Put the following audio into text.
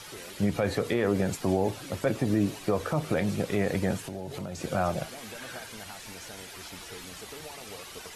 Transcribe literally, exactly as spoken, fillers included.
And you place your ear against the wall. Effectively, you're coupling your ear against the wall to make it louder.